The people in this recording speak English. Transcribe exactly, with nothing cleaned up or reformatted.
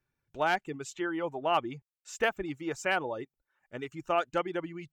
Black and Mysterio the lobby, Stephanie via satellite, and if you thought W W E